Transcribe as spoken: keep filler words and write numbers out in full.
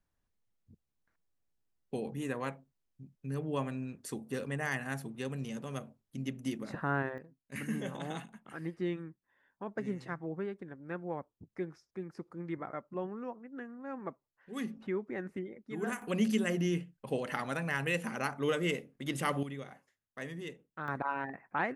โอ้พี่แต่ว่าเนื้อวัวมันสุกเยอะไม่ได้นะสุกเยอะมันเหนียวต้องแบบกินดิบๆอ่ะ ใช่มันเหนียวอันนี้จริงเพราะ เอไปกินชาบูอพี่จะกินแบบเนื้อวัวแบบกึ่งกึ่งสุกกึ่งดิบอะแบบลงลวกนิดนึงเริ่มแบบอุ้ยผิวเปลี่ยนสีกินแล้วรู้ละวันนี้กินอะไรดีโอ้โหถามมาตั้งนานไม่ได้สาระรู้แล้วพี่ไปกินชาบูดีกว่าไปไหมพี่อ่าได้ไป